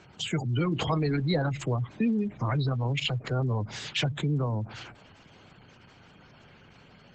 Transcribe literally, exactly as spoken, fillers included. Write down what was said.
sur deux ou trois mélodies à la fois. Mmh. Alors, ils avancent chacun dans, chacune dans